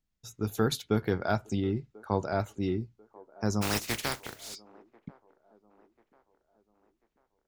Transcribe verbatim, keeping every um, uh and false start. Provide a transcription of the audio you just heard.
The first book of Athlyi, called Athlyi, has only two chapters.